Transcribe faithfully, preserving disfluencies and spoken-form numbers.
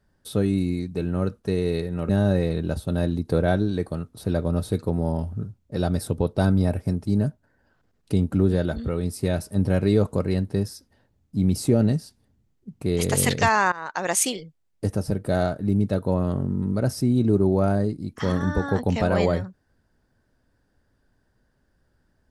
Soy del norte, norte de la zona del litoral, le con- se la conoce como la Mesopotamia argentina, que incluye a las Mm. provincias Entre Ríos, Corrientes y Misiones, Está que es- cerca a Brasil. está cerca, limita con Brasil, Uruguay y con un poco Ah, con qué Paraguay. bueno.